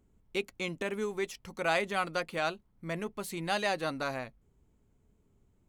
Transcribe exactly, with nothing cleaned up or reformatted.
ਇੱਕ ਇੰਟਰਵਿਊ ਵਿੱਚ ਠੁਕਰਾਏ ਜਾਣ ਦਾ ਖਿਆਲ ਮੈਨੂੰ ਪਸੀਨਾ ਲਿਆ ਜਾਂਦਾ ਹੈ।